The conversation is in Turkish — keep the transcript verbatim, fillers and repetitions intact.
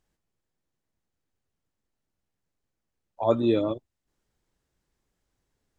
Hadi ya.